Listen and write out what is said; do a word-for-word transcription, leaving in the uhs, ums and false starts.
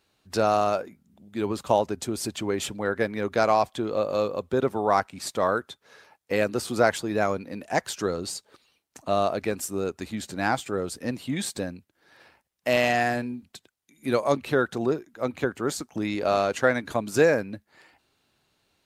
uh, you know, was called into a situation where, again, you know, got off to a, a bit of a rocky start. And this was actually now in, in extras uh, against the, the Houston Astros in Houston. And, you know, uncharacter- uncharacteristically, uh, Treinen comes in